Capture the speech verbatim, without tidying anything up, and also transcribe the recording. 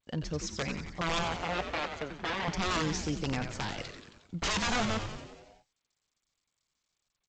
until spring, entirely sleeping outside.